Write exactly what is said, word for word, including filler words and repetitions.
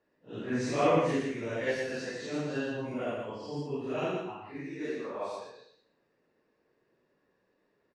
El principal objectiu d'aquestes seccions és motivar el consum cultural amb crítiques i propostes.